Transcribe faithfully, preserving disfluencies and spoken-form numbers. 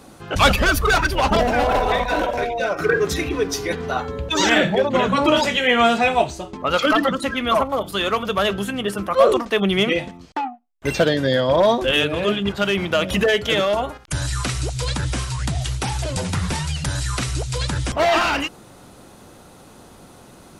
아 개소리 하지 마. 내가 그래도 책임은 지겠다. 그래, 까뚜루 책임이면 상관없어. 맞아, 까뚜루 책임이면 상관없어. 여러분들 만약 무슨 일 있으면 다 까뚜루 때문이임. 네. 내 차례이네요. 네, 노돌리님 차례입니다. 기대할게요. 아, 아니.